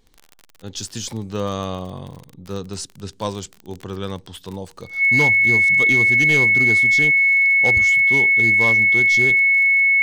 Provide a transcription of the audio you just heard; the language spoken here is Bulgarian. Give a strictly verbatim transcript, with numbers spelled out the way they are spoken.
частично да, да, да, да спазваш определена постановка. Но и в, и в един и в другия случай общото и важното е, че